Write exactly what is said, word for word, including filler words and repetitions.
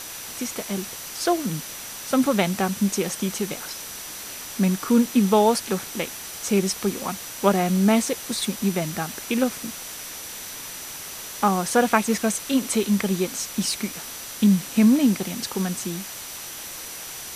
Sidst af alt solen, som får vanddampen til at stige til værs. Men kun i vores luftlag tættest på jorden, hvor der er en masse usynlig vanddamp i luften. Og så er der faktisk også en til ingrediens i skyer. En hemmelig ingrediens, kunne man sige.